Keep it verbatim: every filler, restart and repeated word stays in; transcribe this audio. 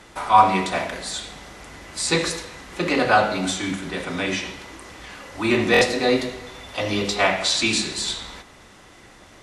are the attackers. Sixth, forget about being sued for defamation. We investigate and the attack ceases.